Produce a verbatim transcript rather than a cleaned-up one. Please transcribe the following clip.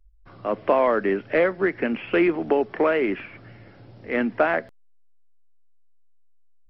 authorities, every conceivable place. In fact,